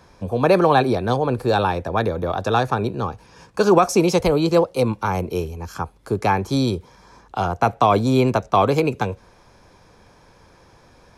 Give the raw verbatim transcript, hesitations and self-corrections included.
ผมคงไม่ได้มาลงรายละเอียดนะว่ามันคืออะไรแต่ว่าเดี๋ยวเดี๋ยวอาจจะเล่าให้ฟังนิดหน่อยก็คือวัคซีนที่ใช้เทคโนโลยีที่เรียกว่า เอ็ม อาร์ เอ็น เอ นะครับคือการที่ตัดต่อยีนตัดต่อด้วยเทคนิคต่าง